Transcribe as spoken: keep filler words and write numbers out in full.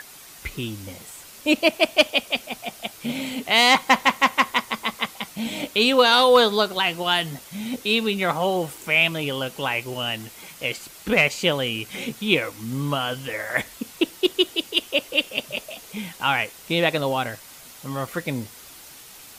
penis. You will always look like one. Even your whole family look like one. Especially your mother. Alright, get me back in the water. I'm gonna freaking